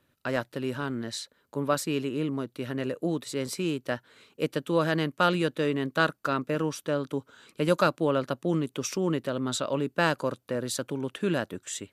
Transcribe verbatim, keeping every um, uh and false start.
ajatteli Hannes, kun Vasili ilmoitti hänelle uutisen siitä, että tuo hänen paljotöinen, tarkkaan perusteltu ja joka puolelta punnittu suunnitelmansa oli pääkortteerissa tullut hylätyksi.